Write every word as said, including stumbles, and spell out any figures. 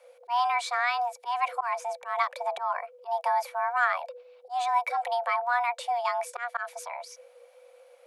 Rain or shine, his favorite horse is brought up to the door, and he goes for a ride, usually accompanied by one or two young staff officers.